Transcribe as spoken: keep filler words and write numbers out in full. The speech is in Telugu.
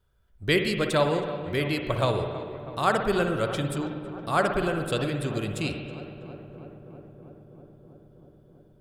బేటీ బచావో, బేటీ పఢావో, ఆడపిల్లను రక్షించు, ఆడపిల్లను చదివించు గురించి